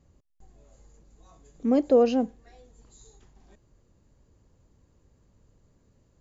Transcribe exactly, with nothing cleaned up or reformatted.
мы тоже